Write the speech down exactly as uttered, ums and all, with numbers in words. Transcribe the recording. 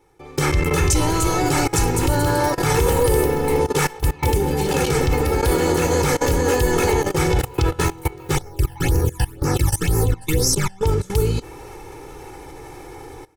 If someone's waiting